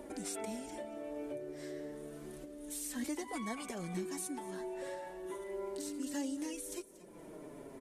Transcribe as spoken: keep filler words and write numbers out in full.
にしている。それでも涙を流すのは君がいない世界